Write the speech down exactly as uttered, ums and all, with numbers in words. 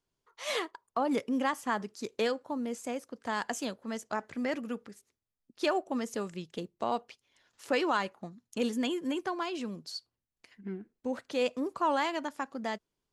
Olha, engraçado que eu comecei a escutar, assim, eu comecei, o primeiro grupo que eu comecei a ouvir K-pop foi o iKON. Eles nem nem estão mais juntos, Uhum. porque um colega da faculdade